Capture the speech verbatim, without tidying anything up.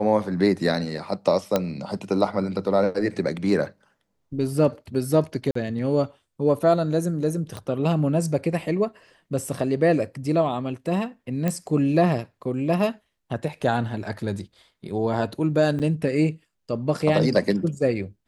ماما في البيت يعني، حتى اصلا حته اللحمه اللي انت بتقول عليها دي بتبقى كبيره. بالظبط بالظبط كده يعني. هو هو فعلا لازم لازم تختار لها مناسبة كده حلوة. بس خلي بالك دي لو عملتها الناس كلها كلها هتحكي عنها الأكلة دي، وهتقول بقى ان انت ايه، طباخ قطع يعني ايدك انت. مظبوط زيه.